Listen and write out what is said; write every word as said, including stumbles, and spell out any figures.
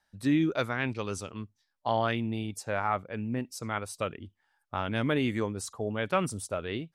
do evangelism, I need to have an immense amount of study. Uh, now, many of you on this call may have done some study,